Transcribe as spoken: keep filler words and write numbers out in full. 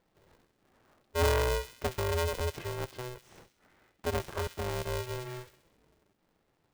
Divine intelligence. It is also